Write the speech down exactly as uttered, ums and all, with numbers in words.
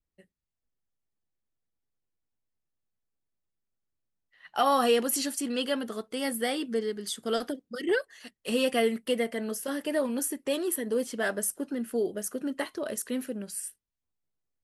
اه هي بصي، شفتي الميجا متغطيه ازاي بال- بالشوكولاته من بره؟ هي كانت كده، كان نصها كده والنص التاني ساندوتش بقى، بسكوت من فوق بسكوت من تحت وايس كريم في النص.